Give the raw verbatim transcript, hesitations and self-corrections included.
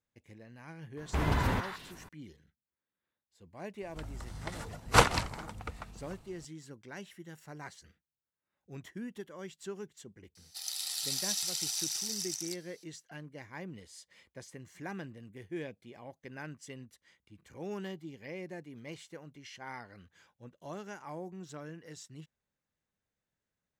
Ekeler hörst du nicht auf zu spielen. Sobald ihr aber diese Kammer betreten habt, sollt ihr sie sogleich wieder verlassen. Und hütet euch zurückzublicken. Denn das, was ich zu tun begehre, ist ein Geheimnis, das den Flammenden gehört, die auch genannt sind, die Throne, die Räder, die Mächte und die Scharen, und eure Augen sollen es nicht